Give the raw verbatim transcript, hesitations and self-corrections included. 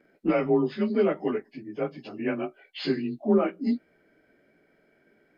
La evolución de la colectividad italiana se vincula y